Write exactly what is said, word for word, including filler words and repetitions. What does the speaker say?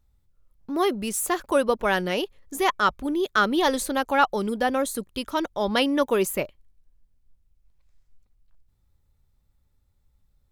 মই বিশ্বাস কৰিব পৰা নাই যে আপুনি আমি আলোচনা কৰা অনুদানৰ চুক্তিখন অমান্য কৰিছে।